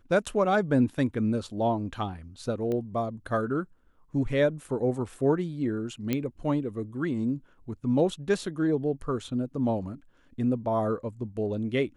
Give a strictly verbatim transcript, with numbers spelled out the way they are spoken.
"That's what I've been thinking this long time," said old Bob Carter, who had for over forty years made a point of agreeing with the most disagreeable person at the moment in the bar of the Bull and Gate.